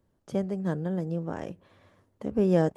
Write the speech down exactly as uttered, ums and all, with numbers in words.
Trên tinh thần nó là như vậy. Thế bây giờ